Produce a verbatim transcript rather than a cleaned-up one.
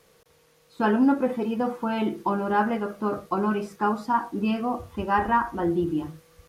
Su alumno preferido fue el Honorable Doctor Honoris Causa Diego Cegarra Valdivia.